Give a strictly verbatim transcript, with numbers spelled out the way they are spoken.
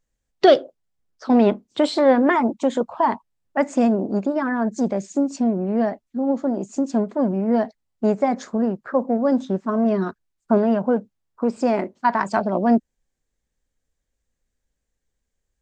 对，聪明，就是慢就是快，而且你一定要让自己的心情愉悦。如果说你心情不愉悦，你在处理客户问题方面啊，可能也会出现大大小小的问题。